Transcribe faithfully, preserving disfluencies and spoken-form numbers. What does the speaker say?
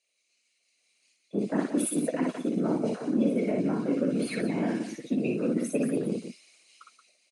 Il participe activement aux premiers événements révolutionnaires qui lui vaut de s'exiler.